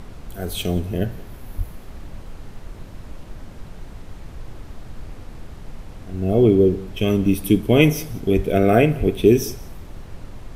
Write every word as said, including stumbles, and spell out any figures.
as shown here. And now we will join these two points with a line which is